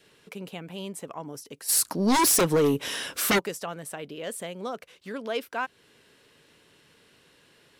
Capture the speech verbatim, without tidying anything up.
Campaigns have almost exclusively focused on this idea, saying, look, your life got